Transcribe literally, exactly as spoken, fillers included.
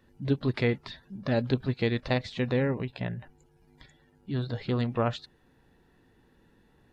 duplicate that duplicated texture there, we can use the healing brush